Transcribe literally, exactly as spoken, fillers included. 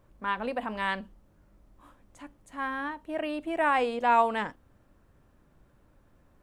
มาก็รีบไปทำงานชักช้าพี่รีพี่ไรเราน่ะ